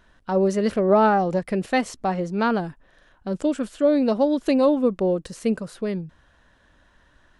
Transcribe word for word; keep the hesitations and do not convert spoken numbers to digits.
I was a little riled, I confess, by his manner, and thought of throwing the whole thing overboard to sink or swim.